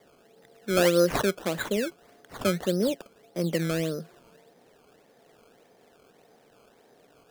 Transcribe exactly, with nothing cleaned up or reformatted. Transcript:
La Roche-Posay, Centremute, and Dermale.